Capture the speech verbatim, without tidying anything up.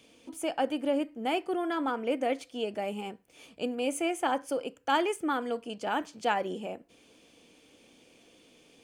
से अधिग्रहित नए कोरोना मामले दर्ज किए गए हैं। इनमें से सात सौ इकतालीस मामलों की जांच जारी है।